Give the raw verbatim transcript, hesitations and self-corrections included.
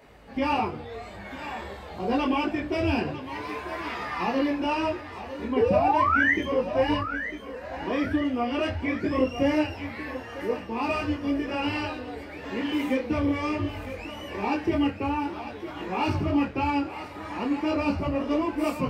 क्या ಅದೆಲ್ಲ ಮಾಡ್ತಿರ್ತಾನೆ ಅದರಿಂದ ನಿಮ್ಮ ಶಾಲೆ ಕೀರ್ತಿ ಬರುತ್ತೆ ಮೈಸೂರು ನಗರ ಕೀರ್ತಿ ಬರುತ್ತೆ ಮಹಾರಾಜರು ಬಂದಿದ್ದಾರೆ ಇಲ್ಲಿ ಗೆದ್ದವರು ರಾಜ್ಯ ಮಟ್ಟ ರಾಷ್ಟ್ರ ಮಟ್ಟ ಅಂತಾರಾಷ್ಟ್ರ ಮಟ್ಟದಲ್ಲೂ ಕೂಡ